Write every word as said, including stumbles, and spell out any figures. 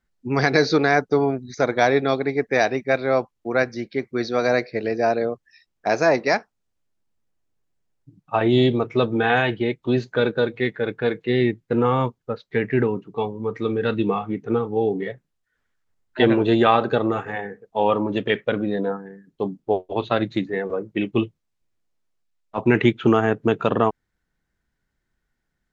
मैंने सुना है तुम सरकारी नौकरी की तैयारी कर रहे हो, पूरा जीके क्विज वगैरह खेले जा रहे हो। ऐसा है क्या? भाई मतलब मैं ये क्विज कर करके कर करके इतना फ्रस्ट्रेटेड हो चुका हूँ। मतलब मेरा दिमाग इतना वो हो गया है कि मुझे याद करना है और मुझे पेपर भी देना है। तो बहुत सारी चीजें हैं भाई, बिल्कुल आपने ठीक सुना है, मैं कर रहा हूँ।